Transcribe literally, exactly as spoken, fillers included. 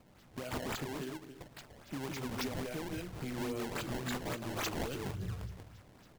He was rejected, he was misunderstood,